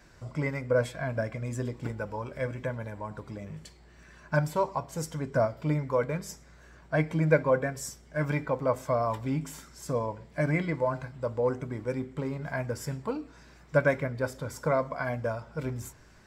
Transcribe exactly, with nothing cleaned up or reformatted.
cleaning brush and I can easily clean the bowl every time when I want to clean it. I'm so obsessed with uh, clean gardens. I clean the gardens every couple of uh, weeks, so I really want the bowl to be very plain and uh, simple, that I can just uh, scrub and uh, rinse.